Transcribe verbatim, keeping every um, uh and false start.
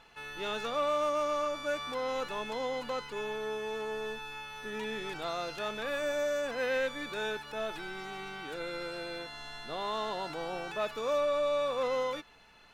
Viens avec moi dans mon bateau, tu n'as jamais vu de ta vie dans mon bateau.